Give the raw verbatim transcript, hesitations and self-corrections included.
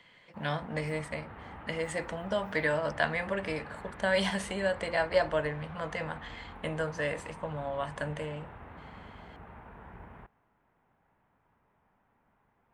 ¿no? Desde ese, desde ese punto, pero también porque justo había sido a terapia por el mismo tema. Entonces es como bastante